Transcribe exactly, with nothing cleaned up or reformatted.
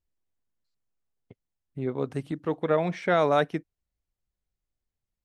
E eu vou ter que procurar um chá lá que